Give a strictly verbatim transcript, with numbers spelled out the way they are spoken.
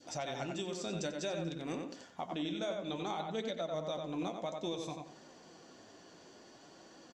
Sorry அஞ்சு வருஷம் ஜட்ஜாக இருந்திருக்கணும். அப்படி இல்லை அப்படின்னோம்னா அட்வொகேட்டாக பார்த்தா அப்படின்னோம்னா பத்து வருஷம்